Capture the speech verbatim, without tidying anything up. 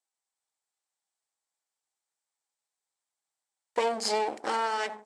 Entendi. Ah,